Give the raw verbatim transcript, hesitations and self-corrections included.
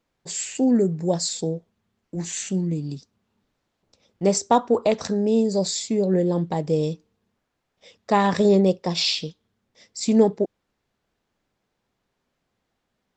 sous le boisseau ou sous le lit? N'est-ce pas pour être mise sur le lampadaire? Car rien n'est caché, sinon pour